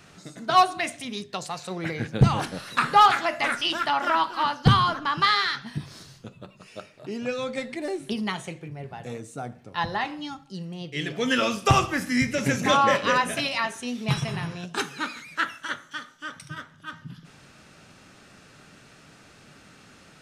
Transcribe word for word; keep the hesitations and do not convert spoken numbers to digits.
Dos vestiditos azules. Dos, dos suétercitos rojos. Dos, mamá. ¿Y luego qué crees? Y nace el primer varón. Exacto. Al año y medio. Y le pone los dos vestiditos a No, así, así me hacen a mí.